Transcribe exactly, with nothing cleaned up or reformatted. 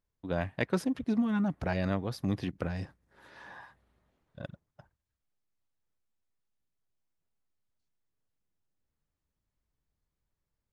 lugar. É que eu sempre quis morar na praia, né? Eu gosto muito de praia.